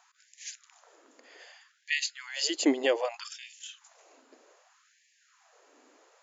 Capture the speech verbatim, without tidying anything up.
песня увезите меня в андахаус.